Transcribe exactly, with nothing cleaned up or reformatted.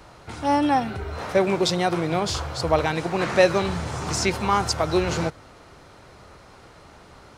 Ε, ναι. Φεύγουμε είκοσι εννέα του μηνός στο Βαλκανικό που είναι παιδόν, τη ΣΥΦΜΑ, της Παγκόσμιας